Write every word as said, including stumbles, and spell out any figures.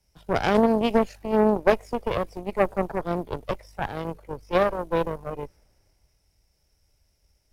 Nach nur einem Ligaspiel wechselte er zu Ligakonkurrent und Ex-Verein Cruzeiro Belo Horizonte.